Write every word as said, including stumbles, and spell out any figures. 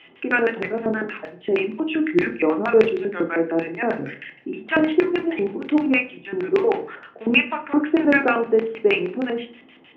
기관의 대가선을 단체인 호주교육연합에 조사 결과에 따르면 이천십 년 인구 통계 기준으로 공립학교 학생들 가운데 집에 인터넷이